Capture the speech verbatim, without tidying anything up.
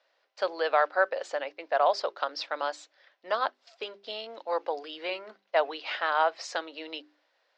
to live our purpose. And I think that also comes from us not thinking or believing that we have some unique